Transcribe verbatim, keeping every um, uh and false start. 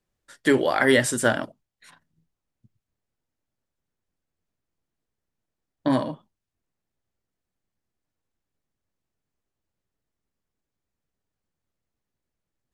对我而言是这样。嗯